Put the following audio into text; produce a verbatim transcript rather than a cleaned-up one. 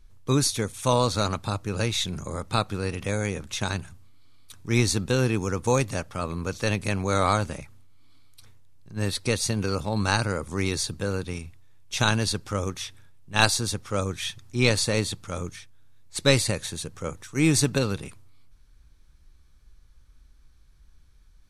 booster falls on a population or a populated area of China, reusability would avoid that problem, but then again, where are they? And this gets into the whole matter of reusability, China's approach, NASA's approach, E S A's approach, SpaceX's approach, reusability.